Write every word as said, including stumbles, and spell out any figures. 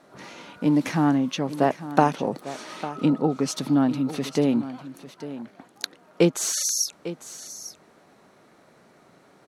in the carnage of that battle in August of nineteen fifteen. It's it's